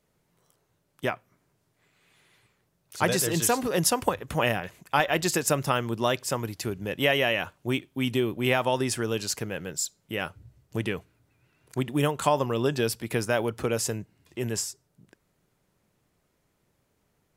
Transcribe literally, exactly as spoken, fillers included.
Yeah. So I just in just... some in some point, point yeah, I, I just at some time would like somebody to admit, yeah, yeah, yeah, we we do we have all these religious commitments, yeah, we do. We we don't call them religious because that would put us in in this